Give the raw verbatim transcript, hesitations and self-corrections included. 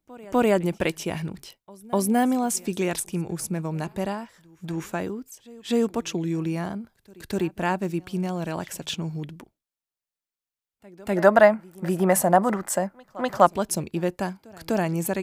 poriadne pretiahnuť. Oznámila s figliarským úsmevom na perách, dúfajúc, že ju počul Julián, ktorý práve vypínal relaxačnú hudbu. Tak dobre, vidíme sa na budúce. Mykla plecom Iveta, ktorá